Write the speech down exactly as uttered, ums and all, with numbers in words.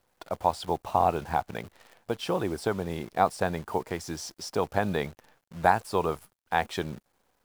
a possible pardon happening. But surely with so many outstanding court cases still pending, that sort of action